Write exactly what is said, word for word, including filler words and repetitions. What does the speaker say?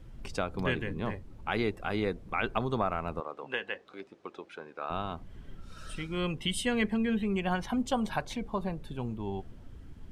기자 그 말이군요. 네네, 네. 아예 아예 말, 아무도 말 안 하더라도 네네. 그게 디폴트 옵션이다. 지금 디씨형의 평균 수익률이 한 삼 점 사칠 퍼센트 정도